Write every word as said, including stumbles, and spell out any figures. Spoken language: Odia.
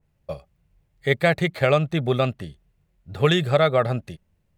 ଏକାଠି ଖେଳନ୍ତି ବୁଲନ୍ତି, ଧୂଳିଘର ଗଢ଼ନ୍ତି।